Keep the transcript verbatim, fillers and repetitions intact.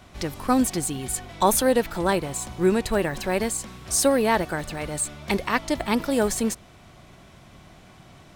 Crohn's disease, ulcerative colitis, rheumatoid arthritis, psoriatic arthritis, and active ankylosing